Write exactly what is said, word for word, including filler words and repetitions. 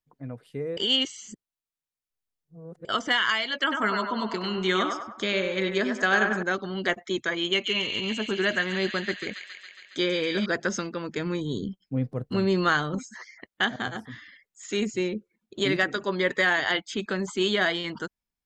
en objetos. Y, s- o sea, a él lo transformó como que un dios, que el dios estaba representado como un gatito ahí, ya que en esa cultura también me di cuenta que, que los gatos son como que muy, Muy muy importante. mimados. Ah, Ajá, sí. sí, sí. Y el gato Y convierte a- al chico en silla y entonces